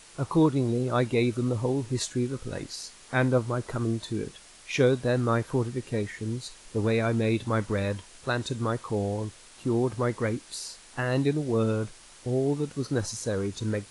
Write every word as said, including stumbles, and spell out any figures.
Accordingly I gave them the whole history of the place, and of my coming to it, showed them my fortifications, the way I made my bread, planted my corn, cured my grapes, and, in a word, all that was necessary to make